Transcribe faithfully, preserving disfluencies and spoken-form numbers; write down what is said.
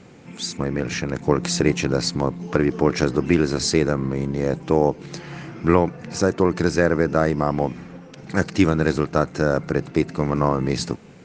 smo imeli še nekoliko sreče, da smo prvi polčas dobili za sedem in je to bilo zdaj toliko rezerve, da imamo aktiven rezultat pred petkom v Novem mestu.